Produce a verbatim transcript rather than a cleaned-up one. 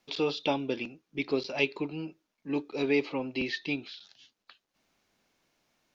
also stumbling, because I couldn't look away from these things.